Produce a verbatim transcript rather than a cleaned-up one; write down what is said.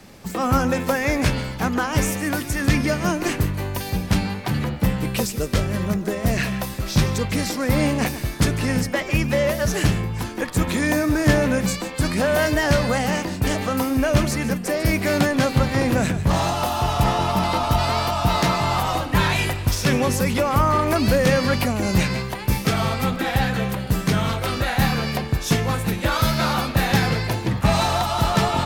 Funny thing, am I still too young? He kissed the then and there. She took his ring, took his babies. It took him minutes, took her nowhere. Heaven knows he'd have taken anything. All night. She was a young American. Young American, young American. She was the young American.